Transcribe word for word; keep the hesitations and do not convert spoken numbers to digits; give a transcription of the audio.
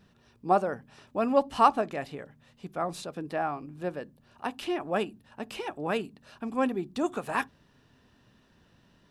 Mother, when will Papa get here? He bounced up and down, vivid. I can't wait. I can't wait. I'm going to be Duke of Ac...